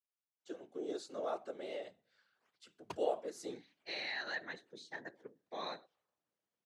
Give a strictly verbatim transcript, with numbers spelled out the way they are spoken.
Que eu não conheço, não. Ela também é tipo pop, assim? Ela é mais puxada pro pop.